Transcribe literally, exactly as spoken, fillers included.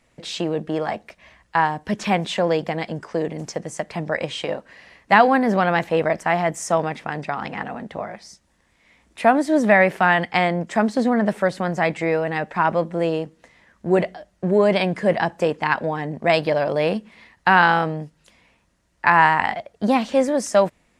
She would be like uh, potentially going to include into the September issue. That one is one of my favorites. I had so much fun drawing Anna Wintour. Trump's was very fun, and Trump's was one of the first ones I drew, and I probably would would and could update that one regularly. Um, uh, yeah, his was so